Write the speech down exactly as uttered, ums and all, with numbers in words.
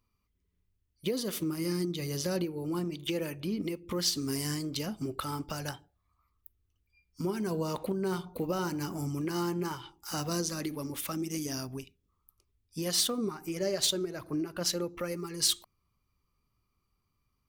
Joseph Mayanja yazaalibwa omwami Gerard ne Prosy Mayanja mu Kampala. Mwana wa kuna ku baana omunaana abaazaalibwa mu famire yaabwe. Yasoma era yasomera ku Nakasero Primary School.